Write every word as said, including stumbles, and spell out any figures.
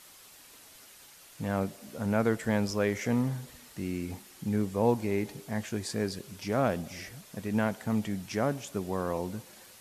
Now, another translation, the New Vulgate, actually says judge. I did not come to judge the world,